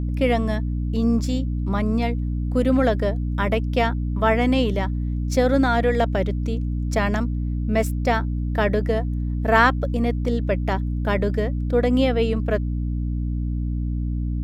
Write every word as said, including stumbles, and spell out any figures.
കിഴങ്ങ്, ഇഞ്ചി, മഞ്ഞൾ, കുരുമുളക്, അടയ്ക്ക, വഴനയില, ചെറുനാരുള്ള പരുത്തി, ചണം, മെസ്റ്റ, കടുക്, റാപ് ഇനത്തിൽപ്പെട്ട കടുക് തുടങ്ങിയവയും പ്ര